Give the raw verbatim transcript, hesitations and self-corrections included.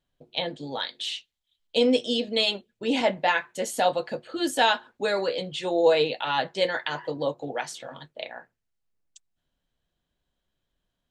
and lunch. In the evening, we head back to Selva Capuzza, where we enjoy uh, dinner at the local restaurant there.